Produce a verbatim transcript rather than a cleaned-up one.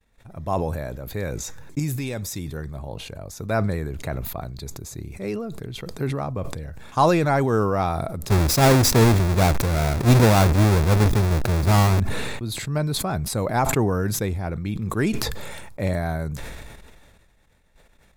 a bobblehead of his. He's the M C during the whole show, so that made it kind of fun just to see, hey, look, there's there's Rob up there. Holly and I were uh, to the side of the stage, and we got the uh, eagle-eye view of everything that goes on. It was tremendous fun. So afterwards, they had a meet and greet, and